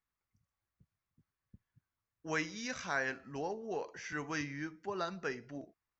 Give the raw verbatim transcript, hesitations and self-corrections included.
韦伊海罗沃是位于波兰北部